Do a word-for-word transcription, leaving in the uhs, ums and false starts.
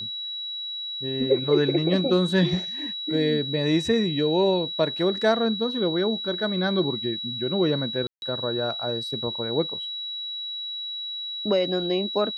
Eh, lo del niño entonces eh, me dice y yo parqueo el carro entonces y lo voy a buscar caminando porque yo no voy a meter el carro allá a ese poco de huecos. Bueno, no importa.